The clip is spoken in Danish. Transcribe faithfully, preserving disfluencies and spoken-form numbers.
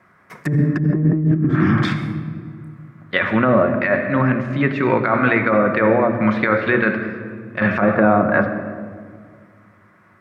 Det, det, det, det er sket. Ja, hundrede. Ja, nu er han fireogtyve år gammel, ikke? Og det overrasker måske også lidt, at, at han faktisk er... Altså,